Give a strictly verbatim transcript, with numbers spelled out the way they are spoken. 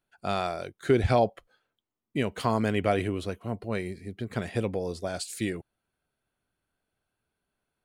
uh, could help, you know, calm anybody who was like, oh boy, he's been kind of hittable his last few.